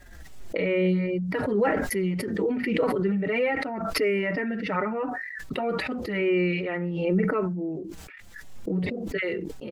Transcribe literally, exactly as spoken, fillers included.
آه، تاخد وقت ت- تقوم فيه، تقف قدام المراية، تقعد ت- تعمل في شعرها، وتقعد تحط آه، يعني ميك اب و- وتحط